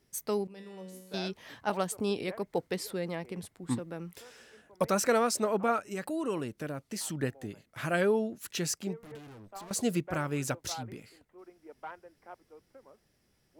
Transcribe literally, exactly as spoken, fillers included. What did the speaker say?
s tou minulostí a vlastně jako popisuje nějakým způsobem. Hmm. Otázka na vás na oba, jakou roli teda ty Sudety hrajou v českém, co vlastně vyprávějí za příběh?